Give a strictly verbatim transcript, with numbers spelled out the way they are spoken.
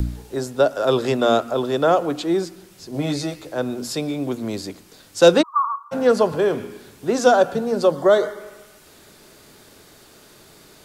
is the al-ghina, al-ghina, which is music and singing with music. So these are opinions of whom? These are opinions of great